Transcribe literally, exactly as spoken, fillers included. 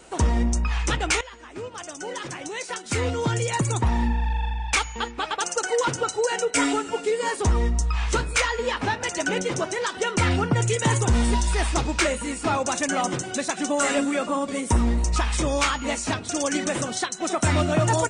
Madam Mela kayu, Madam Mula kayu, sang sunu alieso. Aku aku aku enu kakon bukireso. Sociali a fait mettre des métiers côté la bien ma bonne qui maison. C'est pas pour plaisir, soit au bâche love. Mais chaque jour on est bouillon complice. Chaque jour adresse, chaque jour livraison, chaque poche au canon de